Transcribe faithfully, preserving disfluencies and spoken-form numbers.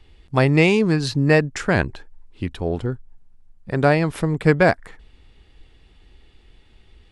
"My name is Ned Trent," he told her, "and I am from Quebec."